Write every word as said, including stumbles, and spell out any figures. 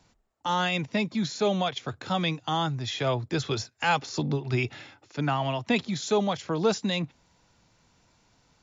Ein, thank you so much for coming on the show. This was absolutely phenomenal. Thank you so much for listening.